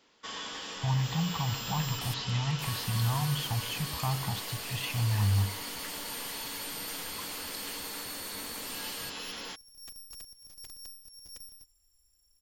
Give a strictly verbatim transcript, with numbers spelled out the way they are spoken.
On est donc en droit de considérer que ces normes sont supra-constitutionnelles.